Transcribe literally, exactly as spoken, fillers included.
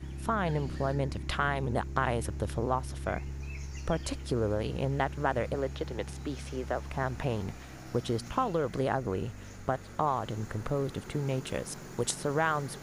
fine employment of time in the eyes of the philosopher, particularly in that rather illegitimate species of campaign, which is tolerably ugly, but odd and composed of two natures, which surrounds